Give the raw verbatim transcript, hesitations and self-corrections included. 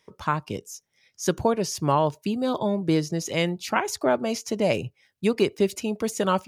pockets. Support a small female-owned business and try Scrub Mace today. You'll get fifteen percent off